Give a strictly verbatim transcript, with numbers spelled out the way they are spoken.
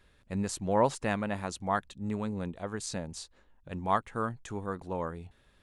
And this moral stamina has marked New England ever since, and marked her to her glory.